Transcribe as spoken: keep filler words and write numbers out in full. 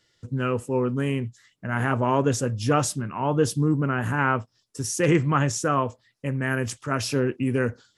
no forward lean, and I have all this adjustment, all this movement I have to save myself and manage pressure, either